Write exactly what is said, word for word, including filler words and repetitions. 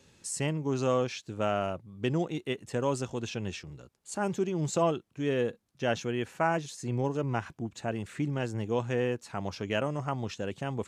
سن گذاشت و به نوعی اعتراض خودش رو نشون داد. سنتوری اون سال توی جشنواره فجر سیمرغ محبوب ترین فیلم از نگاه تماشاگران رو هم مشترکاً با